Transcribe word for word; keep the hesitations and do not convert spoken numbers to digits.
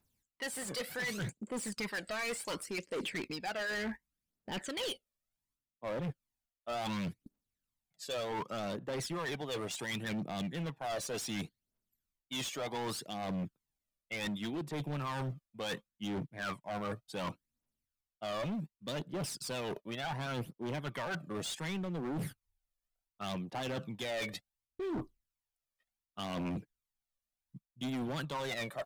This is different. This is different dice. Let's see if they treat me better. That's an eight. Alrighty. Um, so, uh, Dice, you are able to restrain him. Um, in the process, he he struggles, um, and you would take one harm, but you have armor, so... Um, but yes, so we now have, we have a guard restrained on the roof, um, tied up and gagged. Woo! Um, do you want Dahlia and Car-